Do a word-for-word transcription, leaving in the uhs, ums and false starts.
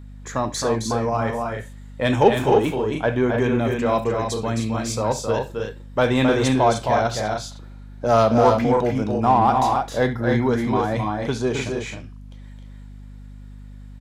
Trump saved my life. my life. And hopefully, and hopefully I do a I good do enough, a good job, enough of explaining, explaining myself, myself that, that by the end by of this, end podcast, podcast uh, more, uh, people more people than not, not agree, agree with, with my, my position. position.